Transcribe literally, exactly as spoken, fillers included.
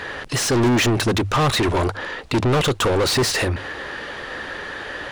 This allusion to the departed one did not at all assist him.